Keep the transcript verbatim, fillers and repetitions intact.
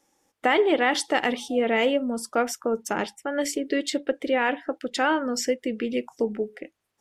Далі решта архієреїв Московського царства, наслідуючи патріарха, почали носити білі клобуки.